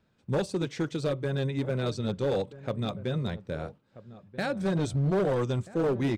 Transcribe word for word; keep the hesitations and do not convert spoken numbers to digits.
Most of the churches I've been in, even as an adult, have not been like that. Advent is more than four weeks.